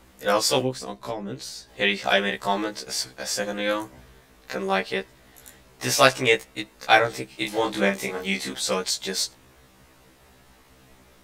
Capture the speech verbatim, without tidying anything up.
It also works on comments. Here I made a comment a, a second ago. You can like it. Disliking it, it, I don't think it won't do anything on YouTube, so it's just